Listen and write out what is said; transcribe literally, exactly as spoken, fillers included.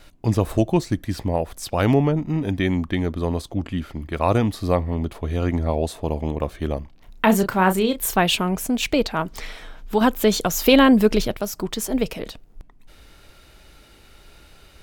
Unser Fokus liegt diesmal auf zwei Momenten, in denen Dinge besonders gut liefen, gerade im Zusammenhang mit vorherigen Herausforderungen oder Fehlern. Also quasi zwei Chancen später. Wo hat sich aus Fehlern wirklich etwas Gutes entwickelt?